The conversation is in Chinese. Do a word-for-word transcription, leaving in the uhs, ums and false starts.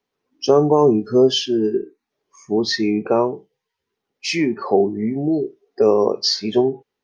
专光鱼科是辐鳍鱼纲巨口鱼目的其中